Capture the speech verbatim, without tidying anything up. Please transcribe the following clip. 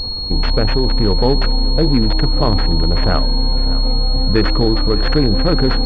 Special steel bolts are used to fasten the nacelle. This calls for extreme focus